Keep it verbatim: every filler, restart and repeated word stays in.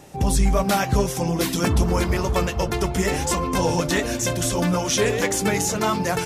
Pozývám na mikrofonu, leto je to moje milované obdobie. Som v pohode, si tu so mnou, že tak smej sa na mňa.